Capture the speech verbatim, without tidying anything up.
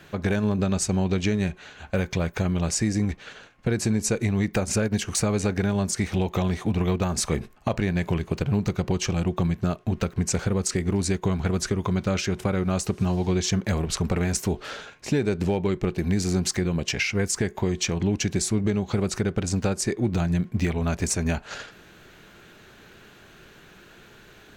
Grenlanda na samoodređenje, rekla je Kamila Sizing, predsjednica Inuita Zajedničkog saveza grenlandskih lokalnih udruga u Danskoj. A prije nekoliko trenutaka počela je rukometna utakmica Hrvatske i Gruzije kojom hrvatski rukometaši otvaraju nastup na ovogodišnjem europskom prvenstvu. Slijede dvoboj protiv Nizozemske i domaće Švedske koji će odlučiti sudbinu hrvatske reprezentacije u daljnjem dijelu natjecanja.